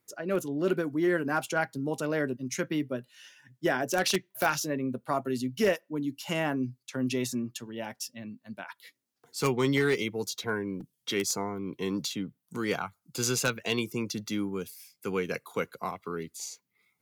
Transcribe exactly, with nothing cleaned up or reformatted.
I know it's a little bit weird and abstract and multi-layered and trippy, but yeah, it's actually fascinating the properties you get when you can turn JSON to React and, and back. So when you're able to turn JSON into React, does this have anything to do with the way that Quick operates?